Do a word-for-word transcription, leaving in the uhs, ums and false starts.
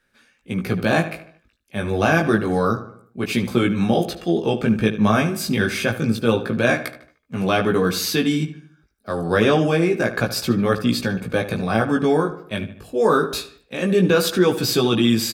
In Quebec and Labrador, which include multiple open-pit mines near Sheffensville, Quebec, and Labrador City, a railway that cuts through northeastern Quebec and Labrador, and port and industrial facilities